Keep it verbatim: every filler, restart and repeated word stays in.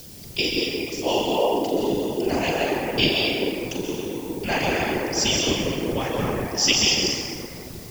eight four two nine eight two nine zero one six.